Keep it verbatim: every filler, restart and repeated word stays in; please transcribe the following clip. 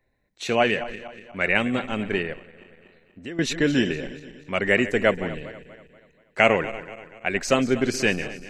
Человек. Марианна Андреева. Девочка Лилия. Маргарита Габуния. Король. Александра Берсенева.